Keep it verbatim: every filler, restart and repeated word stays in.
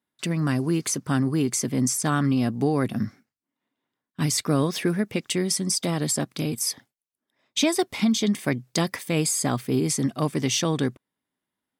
during my weeks upon weeks of insomnia boredom. I scroll through her pictures and status updates. She has a penchant for duck-face selfies and over-the-shoulder